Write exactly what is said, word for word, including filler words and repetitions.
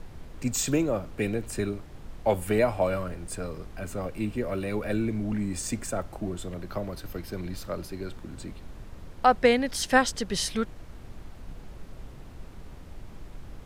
de tvinger Bennett til at være højreorienteret, altså ikke at lave alle mulige zigzag-kurser, når det kommer til for eksempel Israels sikkerhedspolitik. Og Bennets første beslutning